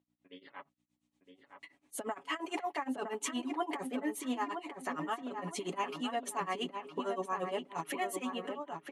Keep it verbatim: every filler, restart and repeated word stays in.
นี้ครับนี้ครับสำหรับท่านที่ต้องการเปิดบัญชีหุ้นกับ Financier สามารถเปิดบัญชีได้ที่เว็บไซต์ ดับเบิลยู ดับเบิลยู ดับเบิลยู ดอท ฟินแลนเซีย ดอท